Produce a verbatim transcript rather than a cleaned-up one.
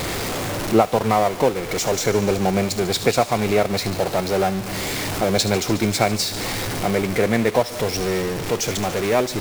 la tornada al col·le, que sol ser un dels moments de despesa familiar més importants de l'any. A més, en els últims anys, amb l'increment de costos de tots els materials i